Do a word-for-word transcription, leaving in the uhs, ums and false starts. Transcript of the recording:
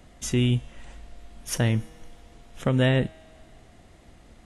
C, same. From there